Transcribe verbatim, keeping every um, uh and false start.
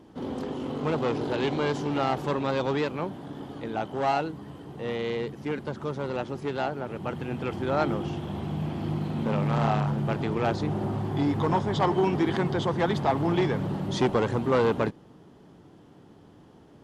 Bueno, pues el socialismo es una forma de gobierno en la cual eh, ciertas cosas de la sociedad las reparten entre los ciudadanos, pero nada en particular, sí. ¿Y conoces algún dirigente socialista, algún líder? Sí, por ejemplo, del partido